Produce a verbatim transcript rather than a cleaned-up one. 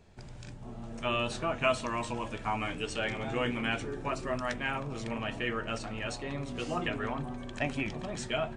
Uh, Scott Kessler also left a comment just saying, I'm enjoying the Magic Quest run right now. This is one of my favorite S N E S games. Good luck, everyone. Thank you. Well, thanks, Scott.